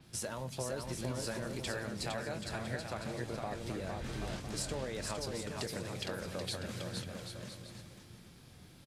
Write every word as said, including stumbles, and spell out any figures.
This is Alan Flores, the lead designer of guitar from Metallica. I'm here talking here about the, uh, the story and how it's a little bit different than guitar.